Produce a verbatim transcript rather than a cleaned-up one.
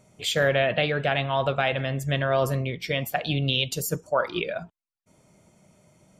Make sure to, that you're getting all the vitamins, minerals, and nutrients that you need to support you.